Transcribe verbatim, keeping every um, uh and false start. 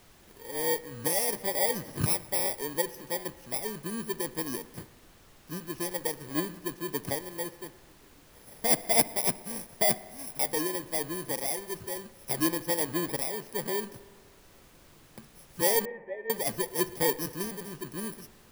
Äh, wer von euch hat da im letzten Sommer zwei Bücher deponiert? Gibt es jemanden, der sich mutig dazu bekennen möchte? Hat er jemand zwei Bücher reingestellt? Hat jemand sein Buch rausgeholt? Sehr gut, sehr gut, also okay, ich liebe diese Bücher.